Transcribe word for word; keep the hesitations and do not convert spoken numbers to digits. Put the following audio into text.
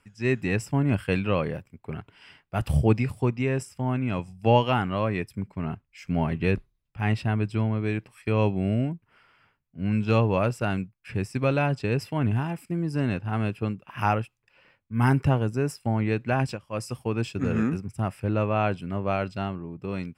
جدی اسپانیا خیلی رعایت میکنن. بعد خودی خودی اسپانیا واقعا رعایت میکنن. شما اگه پنج شنبه جمعه برید تو خیابون اونجا واسه کسی با لهجه اسپانی حرف نمیزنه همه، چون هر منطقه اسفان یه لهجه خاص خودشو داره. مثلا فلا ورجونا ورجم رود و این